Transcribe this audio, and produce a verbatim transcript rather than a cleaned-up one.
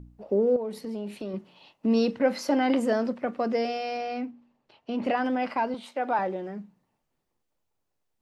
cursos, enfim, me profissionalizando para poder entrar no mercado de trabalho, né?